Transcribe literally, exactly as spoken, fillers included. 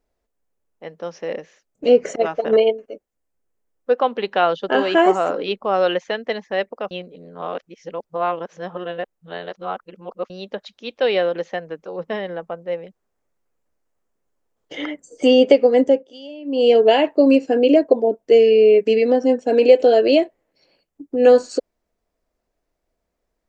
Entonces, ¿qué va a hacer? Exactamente. Fue complicado. Yo tuve Ajá, hijos, a- sí. hijos adolescentes en esa época y, y no, y se los daba, se los daba, les daba como niñitos chiquitos y adolescentes tuve en la pandemia. Sí, te comento aquí mi hogar con mi familia, como te vivimos en familia todavía. Nos